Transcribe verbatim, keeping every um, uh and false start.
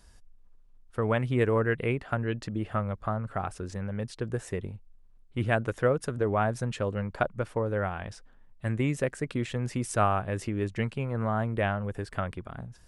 For when he had ordered eight hundred to be hung upon crosses in the midst of the city, he had the throats of their wives and children cut before their eyes, and these executions he saw as he was drinking and lying down with his concubines.